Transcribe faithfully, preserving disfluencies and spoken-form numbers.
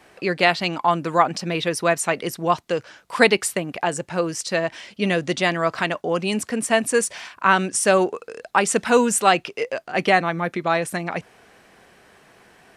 you're getting on the Rotten Tomatoes website is what the critics think, as opposed to, you know, the general kind of audience consensus. Um, so I suppose, like, again, I might be biased saying I